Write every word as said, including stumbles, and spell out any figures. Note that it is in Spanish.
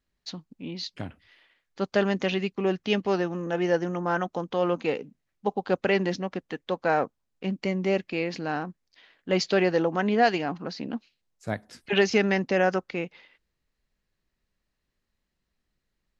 Eso, y es Claro. totalmente ridículo el tiempo de una vida de un humano con todo lo que, poco que aprendes, ¿no? Que te toca entender que es la, la historia de la humanidad, digámoslo así, ¿no? Exacto. Recién me he enterado que